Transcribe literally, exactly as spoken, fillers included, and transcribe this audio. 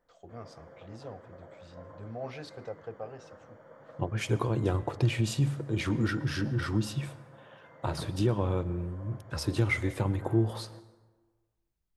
Trop bien, c'est un plaisir en fait de cuisiner. De manger ce que tu as préparé, c'est fou. En vrai, je suis d'accord, il y a un côté jouissif, jou- jou- jou- jouissif à se dire, euh, à se dire, je vais faire mes courses.